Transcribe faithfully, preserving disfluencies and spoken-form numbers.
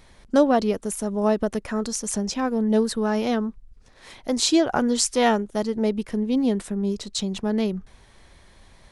Nobody at the Savoy but the Countess de Santiago knows who I am, and she'll understand that it may be convenient for me to change my name.